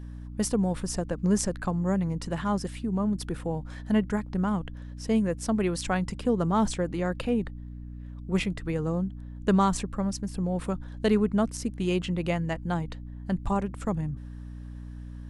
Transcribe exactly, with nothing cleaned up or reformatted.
Mister Morpher said that Melissa had come running into the house a few moments before and had dragged him out, saying that somebody was trying to kill the master at the arcade. Wishing to be alone, the master promised Mister Morpher that he would not seek the agent again that night, and parted from him.